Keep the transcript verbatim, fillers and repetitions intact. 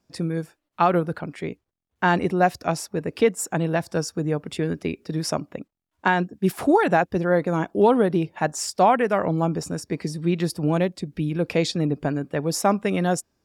to move out of the country. And it left us with the kids, and it left us with the opportunity to do something. And before that, Peter Erik and I already had started our online business because we just wanted to be location independent. There was something in us